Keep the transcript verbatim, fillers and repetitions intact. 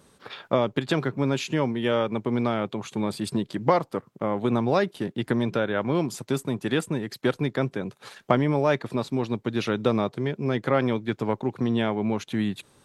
А, Перед тем, как мы начнем, я напоминаю о том, что у нас есть некий бартер. А, Вы нам лайки и комментарии, а мы вам, соответственно, интересный экспертный контент. Помимо лайков нас можно поддержать донатами. На экране вот где-то вокруг меня вы можете увидеть